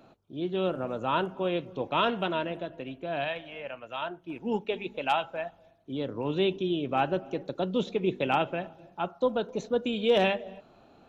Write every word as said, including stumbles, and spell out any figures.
ये जो रमज़ान को एक दुकान बनाने का तरीका है, ये रमज़ान की रूह के भी खिलाफ है, ये रोज़े की इबादत के तकद्दुस के भी खिलाफ है। अब तो बदकिस्मती ये है